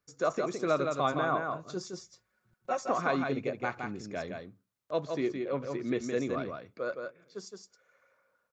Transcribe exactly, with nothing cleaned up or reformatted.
I think we still had a timeout. Just, just that's not how you're going to get back in this game. Obviously, obviously, it missed anyway. But just, just